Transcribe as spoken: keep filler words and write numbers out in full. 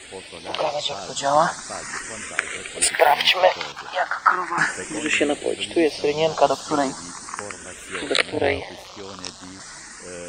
Ciekawe, jak to działa. Sprawdźmy, jak krowa może się napoić. Tu jest rynienka, do której, do której